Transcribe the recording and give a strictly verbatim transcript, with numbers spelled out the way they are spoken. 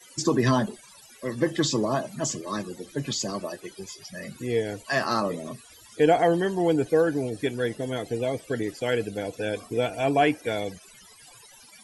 still behind it. Or Victor Saliva. Not Saliva, but Victor Salva, I think was his name. Yeah. I, I don't know. And I remember when the third one was getting ready to come out because I was pretty excited about that. Because I, I like uh,